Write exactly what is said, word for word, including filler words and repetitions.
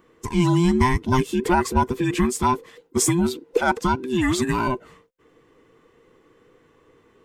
alien that, like, he talks about the future and stuff. This thing was popped up years ago.